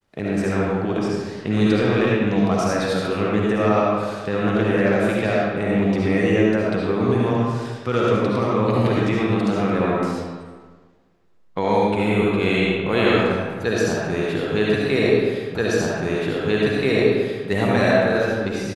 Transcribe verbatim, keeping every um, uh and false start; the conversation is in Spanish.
en escenas oscuras. En Windows M L no pasa eso, o sea, tú realmente vas a tener una calidad gráfica en multimedia, tanto el juego mejor, pero de pronto para juegos competitivos no está tan relevante. Ok, ok. Oye, interesante, de hecho. Fíjate que, interesante, de hecho. Fíjate que, déjame darte las